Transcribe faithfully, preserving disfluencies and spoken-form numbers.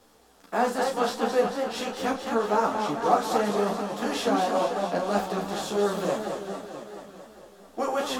As this must have been, she kept her vow. She brought Samuel to Shiloh and left him to serve there. Which